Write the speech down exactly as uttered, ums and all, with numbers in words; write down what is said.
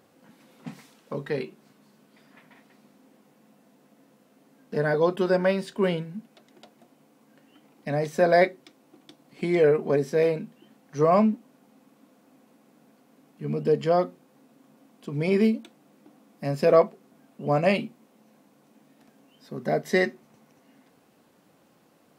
Okay. Then I go to the main screen and I select here what is saying drum. You move the jog to MIDI and set up one A. So that's it.